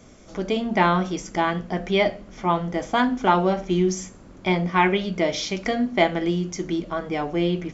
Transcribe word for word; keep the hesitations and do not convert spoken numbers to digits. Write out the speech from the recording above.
putting down his gun, appeared from the sunflower fields and hurried the shaken family to be on their way before